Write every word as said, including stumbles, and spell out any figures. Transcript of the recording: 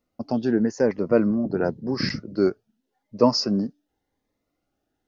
Entendu le message de Valmont de la bouche de Danceny.